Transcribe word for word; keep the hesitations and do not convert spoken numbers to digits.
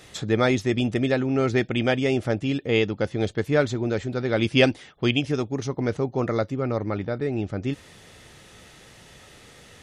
De máis de vinte mil alumnos de primaria, infantil e educación especial. Segundo a Xunta de Galicia, o inicio do curso comezou con relativa normalidade en infantil.